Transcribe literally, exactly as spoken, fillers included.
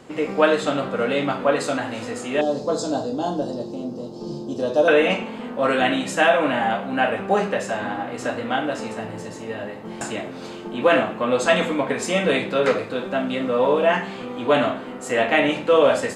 cuáles son los problemas, cuáles son las necesidades, cuáles son las demandas de la gente y tratar de organizar una, una respuesta a esa, esas demandas y esas necesidades. Y bueno, con los años fuimos creciendo y es todo lo que están viendo ahora y bueno, Seracá en esto hace